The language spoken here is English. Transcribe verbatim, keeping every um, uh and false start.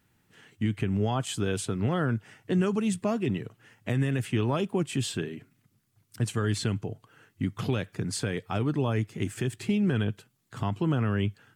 You can watch this and learn, and nobody's bugging you. And then if you like what you see, it's very simple. You click and say, I would like a fifteen minute complimentary